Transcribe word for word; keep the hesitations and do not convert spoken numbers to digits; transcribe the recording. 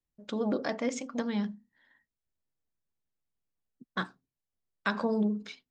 Tudo até cinco da manhã. Ah, a Condup.